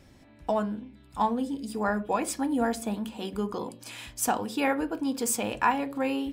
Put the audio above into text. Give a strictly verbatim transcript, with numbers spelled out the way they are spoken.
on only your voice when you are saying, hey Google. So here we would need to say, I agree,